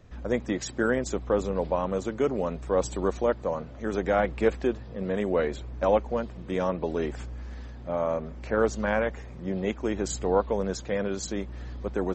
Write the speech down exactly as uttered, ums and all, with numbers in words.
I think the experience of President Obama is a good one for us to reflect on. Here's a guy gifted in many ways, eloquent beyond belief, um, charismatic, uniquely historical in his candidacy, but there was